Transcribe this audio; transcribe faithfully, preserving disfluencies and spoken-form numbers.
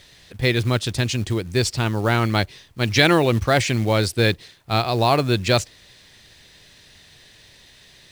paid as much attention to it this time around. My my general impression was that uh, a lot of the just